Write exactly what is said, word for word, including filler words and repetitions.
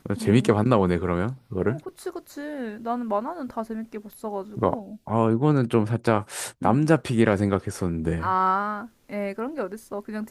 재밌게 음. 봤나 보네, 그러면, 어, 그거를. 그치, 그치. 나는 만화는 다 재밌게 그러니까, 봤어가지고. 아, 이거는 좀 살짝 음. 남자 픽이라 생각했었는데. 아, 예, 그런 게 어딨어. 그냥